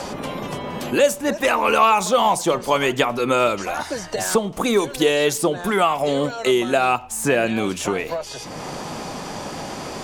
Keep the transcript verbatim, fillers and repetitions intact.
Laisse-les perdre leur argent sur le premier garde-meuble. Ils sont pris au piège, sont plus un rond, et là, c'est à nous de jouer.